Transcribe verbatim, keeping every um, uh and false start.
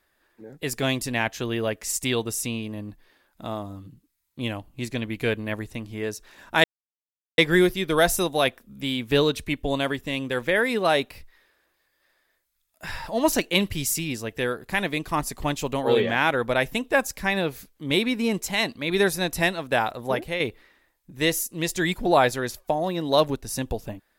yeah. is going to naturally like steal the scene, and um, you know, he's going to be good in everything he is. I agree with you. The rest of like the village people and everything, they're very like almost like N P Cs. Like they're kind of inconsequential, don't really oh, yeah. matter. But I think that's kind of maybe the intent. Maybe there's an intent of that, of like, mm-hmm. hey, this Mister Equalizer is falling in love with the simple thing.